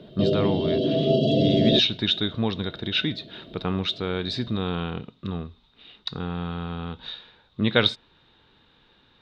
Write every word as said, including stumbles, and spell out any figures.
нездоровые. И видишь ли ты, что их можно как-то решить, потому что действительно, ну, э, мне кажется,